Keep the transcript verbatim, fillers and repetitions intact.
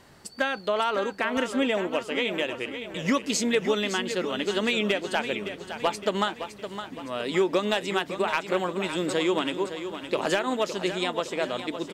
दलालहरू कांग्रेसमै ल्याउनु पर्छ के इन्डियाले फेरि यो किसिमले बोल्ने मानिसहरू भनेको जम्मै इन्डियाको चाकरी हो वास्तवमा यो गंगाजी माथिको आक्रमण पनि जुन छ यो भनेको त्यो हजारौं वर्षदेखि यहाँ बसेका धरती